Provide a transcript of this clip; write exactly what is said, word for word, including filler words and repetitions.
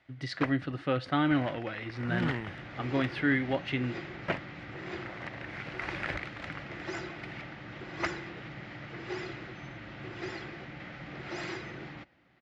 discovering for the first time in a lot of ways, and then mm. I'm going through watching